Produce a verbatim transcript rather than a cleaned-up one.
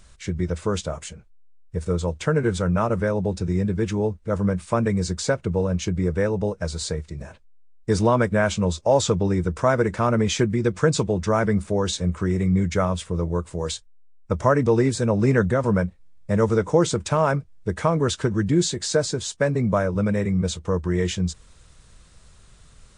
should be the first option. If those alternatives are not available to the individual, government funding is acceptable and should be available as a safety net. Islamic nationals also believe the private economy should be the principal driving force in creating new jobs for the workforce. The party believes in a leaner government, and over the course of time, the Congress could reduce excessive spending by eliminating misappropriations.